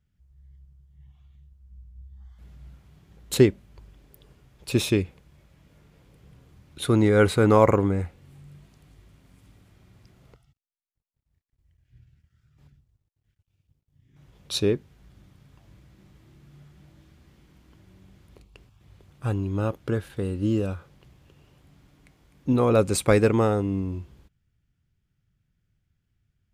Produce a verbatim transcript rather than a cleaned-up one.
Sí, sí, sí. Su universo enorme. Sí. Anima preferida. No, las de Spider-Man.